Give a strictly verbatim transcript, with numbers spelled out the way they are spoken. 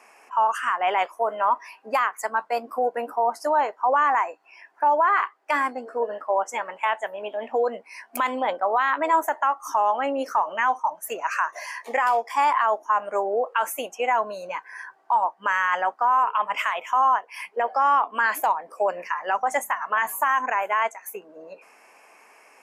พอค่ะหลายๆคนเนาะอยากจะมาเป็นครูเป็นโค้ชด้วยเพราะว่าอะไรเพราะว่าการเป็นครูเป็นโค้ชเนี่ยมันแทบจะไม่มีต้นทุนมันเหมือนกับว่าไม่ต้องสต็อกของไม่มีของเน่าของเสียค่ะเราแค่เอาความรู้เอาสิ่งที่เรามีเนี่ยออกมาแล้วก็เอามาถ่ายทอดแล้วก็มาสอนคนค่ะเราก็จะสามารถสร้างรายได้จากสิ่งนี้